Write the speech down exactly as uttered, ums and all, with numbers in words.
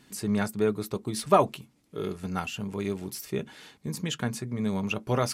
miast Białegostoku i Suwałki w naszym województwie, więc mieszkańcy gminy Łomża po raz